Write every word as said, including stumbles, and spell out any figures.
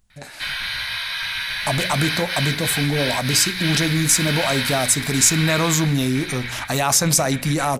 Aby, aby, to, aby to fungovalo, aby si úředníci nebo ajťáci, kteří si nerozumějí, a já jsem z í té a